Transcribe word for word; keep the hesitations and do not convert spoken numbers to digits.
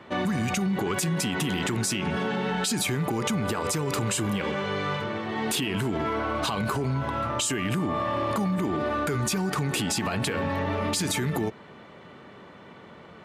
位于中国经济地理中心，是全国重要交通枢纽。铁路、航空、水路、公路等交通体系完整，是全国